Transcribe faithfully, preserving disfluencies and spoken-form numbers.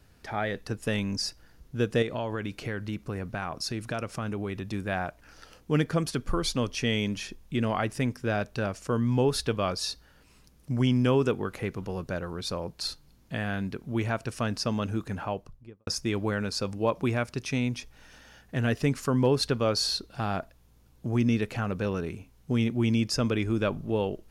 tie it to things that they already care deeply about. So you've got to find a way to do that. When it comes to personal change, you know, I think that uh, for most of us, we know that we're capable of better results, and we have to find someone who can help give us the awareness of what we have to change. And I think for most of us, uh, we need accountability. We we need somebody who that will